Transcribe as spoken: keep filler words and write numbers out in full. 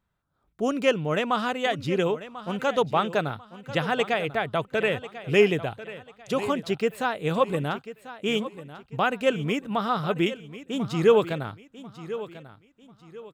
ᱯᱩᱱ ᱜᱮᱞ ᱢᱚᱬᱮ ᱢᱟᱦᱟ ᱨᱮᱭᱟᱜ ᱡᱤᱨᱟᱹᱣ ᱚᱱᱠᱟ ᱫᱚ ᱵᱟᱝ ᱠᱟᱱᱟ ᱡᱟᱦᱟᱸ ᱞᱮᱠᱟ ᱮᱴᱟᱜ ᱰᱚᱠᱴᱚᱨᱮ ᱞᱟᱹᱭ ᱞᱮᱫᱟ ᱾ ᱡᱚᱠᱷᱚᱱ ᱪᱤᱠᱤᱛᱥᱟ ᱮᱦᱚᱵ ᱞᱮᱱᱟ, ᱤᱧ ᱵᱟᱨᱜᱮᱞ ᱢᱤᱫ ᱢᱟᱦᱟ ᱦᱟᱹᱵᱤᱡ ᱤᱧ ᱡᱤᱨᱟᱹᱣ ᱟᱠᱟᱱᱟ ᱾